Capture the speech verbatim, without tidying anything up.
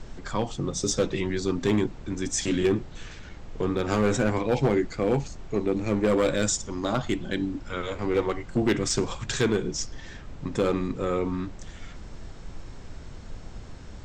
gekauft und das ist halt irgendwie so ein Ding in Sizilien. Und dann haben wir das einfach auch mal gekauft und dann haben wir aber erst im Nachhinein, äh, haben wir dann mal gegoogelt, was da überhaupt drin ist. Und dann, ähm,